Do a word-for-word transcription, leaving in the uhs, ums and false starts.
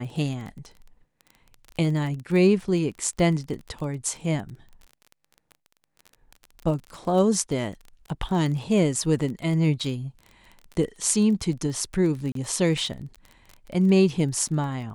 my hand, and I gravely extended it towards him, but closed it upon his with an energy that seemed to disprove the assertion and made him smile.